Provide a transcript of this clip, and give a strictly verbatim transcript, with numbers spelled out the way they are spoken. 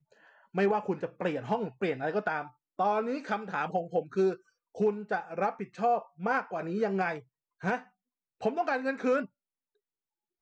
ไม่ว่าคุณจะเปลี่ยนห้องเปลี่ยนอะไรก็ตามตอนนี้คำถามของผมคือคุณจะรับผิดชอบมากกว่านี้ยังไงฮะผมต้องการเงินคืน